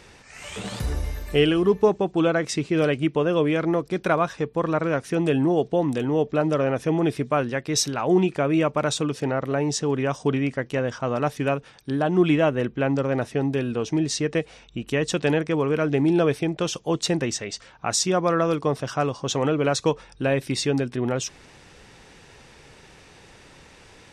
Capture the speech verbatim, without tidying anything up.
El Grupo Popular ha exigido al equipo de gobierno que trabaje por la redacción del nuevo P O M, del nuevo Plan de Ordenación Municipal, ya que es la única vía para solucionar la inseguridad jurídica que ha dejado a la ciudad la nulidad del Plan de Ordenación del dos mil siete y que ha hecho tener que volver al de mil novecientos ochenta y seis. Así ha valorado el concejal José Manuel Velasco la decisión del Tribunal Supremo.